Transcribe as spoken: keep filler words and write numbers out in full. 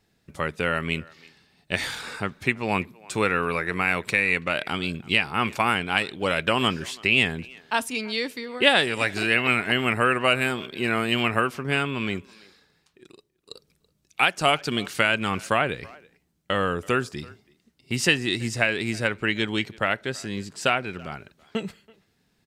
part there. I mean, people on Twitter were like, am I okay? But I mean, yeah, I'm fine. I What I don't understand. Asking you if you were. Yeah, you're like, has anyone, anyone heard about him? You know, anyone heard from him? I mean, I talked to McFadden on Friday or Thursday. He says he's had he's had a pretty good week of practice and he's excited about it.